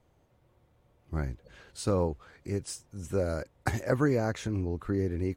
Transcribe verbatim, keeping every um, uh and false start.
Right. So it's that every action will create an